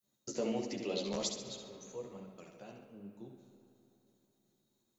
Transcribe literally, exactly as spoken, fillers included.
Els de múltiples mostres conformen per tant un cub.